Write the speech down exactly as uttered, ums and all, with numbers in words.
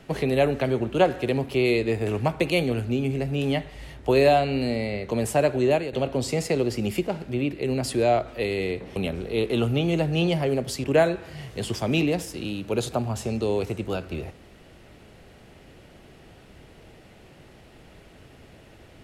generar un cambio cultural. Queremos que desde los más pequeños, los niños y las niñas, puedan eh, comenzar a cuidar y a tomar conciencia de lo que significa vivir en una ciudad eh, colonial. Eh, en los niños y las niñas hay una posibilidad cultural en sus familias y por eso estamos haciendo este tipo de actividades.